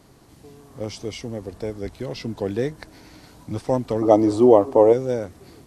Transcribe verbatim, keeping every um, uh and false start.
Është shumë e vërtet dhe kjo, shumë kolegë, në formë të organizuar, por edhe